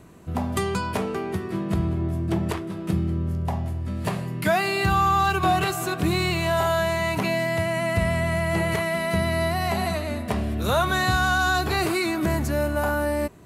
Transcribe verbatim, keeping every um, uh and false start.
कई और बरस भी आएंगे, गम